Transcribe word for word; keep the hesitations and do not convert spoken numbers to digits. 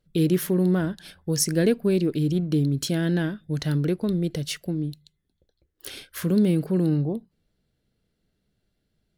erifuluma osigale ku eryo eridda emityana otambuleko mu mita kikumi. Fuluma enkulungo